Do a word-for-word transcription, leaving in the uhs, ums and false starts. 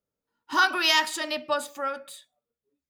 Hungry action equals fruit.